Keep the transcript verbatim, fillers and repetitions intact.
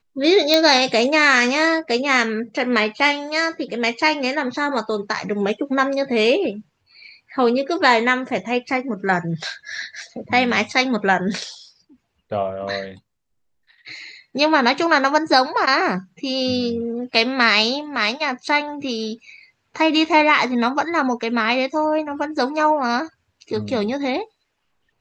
Ví dụ như cái cái nhà nhá, cái nhà tranh mái tranh nhá, thì cái mái tranh đấy làm sao mà tồn tại được mấy chục năm như thế. Hầu như cứ vài năm phải thay tranh một lần, phải thay Ừ. mái tranh một lần. Trời ơi. Nhưng mà nói chung là nó vẫn giống mà, Ừ. thì cái mái mái nhà tranh thì thay đi thay lại thì nó vẫn là một cái mái đấy thôi, nó vẫn giống nhau mà, kiểu kiểu Ừ. như thế.